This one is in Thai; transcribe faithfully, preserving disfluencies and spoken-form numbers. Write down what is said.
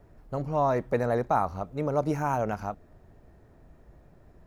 น้องพลอยเป็นอะไรหรือเปล่าครับนี่มันรอบที่ห้าแล้วนะครับ